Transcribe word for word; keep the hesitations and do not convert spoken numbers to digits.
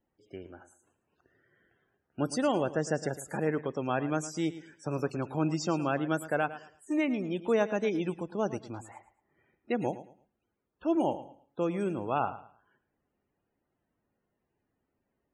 きています。もちろん私たちは疲れることもありますし、その時のコンディションもありますから、常ににこやかでいることはできません。でも、友というのは、